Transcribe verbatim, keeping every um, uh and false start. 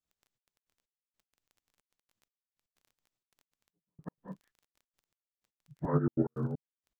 Ay, bueno.